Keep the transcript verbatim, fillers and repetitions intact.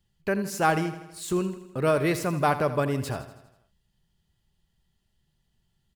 Cotton sari सुन र रेशमबाट बनिन्छ।